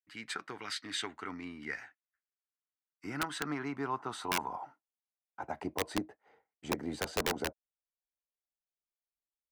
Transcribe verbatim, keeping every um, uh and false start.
tí, co to vlastně soukromí je. Jenom se mi líbilo to slovo. A taky pocit, že když za sebou za